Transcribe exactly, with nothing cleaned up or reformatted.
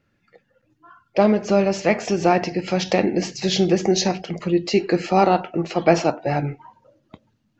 Damit soll das wechselseitige Verständnis zwischen Wissenschaft und Politik gefördert und verbessert werden.